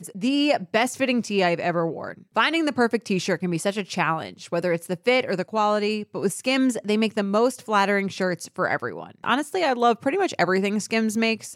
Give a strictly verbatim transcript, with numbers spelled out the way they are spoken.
the best fitting tee I've ever worn. Finding the perfect t-shirt can be such a challenge, whether it's the fit or the quality, but with Skims, they make the most flattering shirts for everyone. Honestly, I love pretty much everything Skims makes,